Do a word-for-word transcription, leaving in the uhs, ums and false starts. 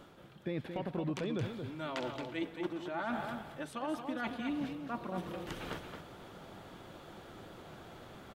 Tem, falta produto ainda? Não, eu comprei tudo já. É só aspirar aqui e tá pronto.